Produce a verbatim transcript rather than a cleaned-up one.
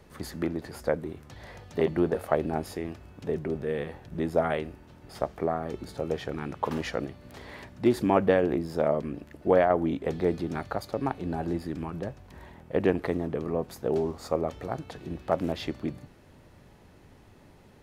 feasibility study. They do the financing, they do the design, supply, installation, and commissioning. This model is um, where we engage in a customer in a leasing model. Edon Kenya develops the whole solar plant in partnership with